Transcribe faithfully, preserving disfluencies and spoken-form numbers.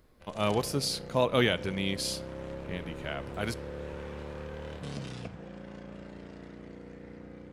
Uh, what's this called? Oh yeah, Denise handicap. I just